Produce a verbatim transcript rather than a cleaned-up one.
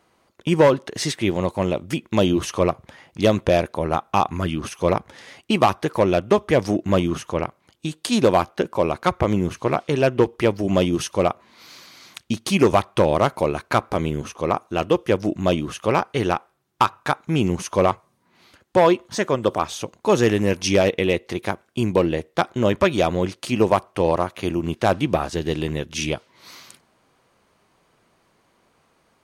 I volt si scrivono con la V maiuscola, gli ampere con la A maiuscola, i watt con la W maiuscola, i kilowatt con la K minuscola e la W maiuscola, i kilowattora con la K minuscola, la W maiuscola e la H minuscola. Poi, secondo passo, cos'è l'energia elettrica? In bolletta noi paghiamo il kilowattora, che è l'unità di base dell'energia.